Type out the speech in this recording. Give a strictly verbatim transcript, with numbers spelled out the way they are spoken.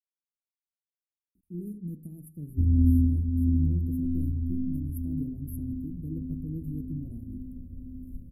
Le metastasi ossee sono molto frequenti negli stadi avanzati delle patologie tumorali.